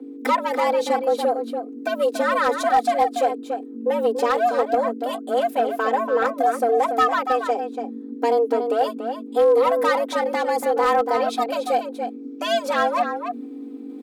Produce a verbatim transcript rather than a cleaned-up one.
ઘર વધારી શકો છો. તે વિચાર આશ્ચર્યજનક છે. મેં વિચાર્યું હતું કે એ ફેરફારો માત્ર સુંદરતા માટે છે, પરંતુ તે ઇંધણ કાર્યક્ષમતામાં સુધારો કરી શકે છે. તે જાણો